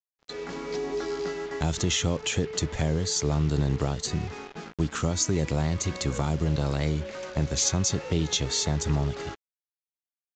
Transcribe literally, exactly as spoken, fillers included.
After a short trip to Paris, London and Brighton, we crossed the Atlantic to vibrant L A and the sunset beach of Santa Monica.